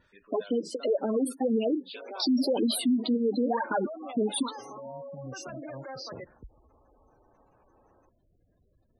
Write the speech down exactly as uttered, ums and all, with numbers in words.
En fait, c'est un espagnol qui sont issus de, de l'arabe. Donc,